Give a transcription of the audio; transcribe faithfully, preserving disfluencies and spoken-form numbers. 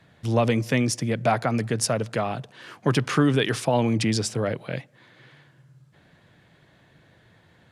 loving things to get back on the good side of God or to prove that you're following Jesus the right way.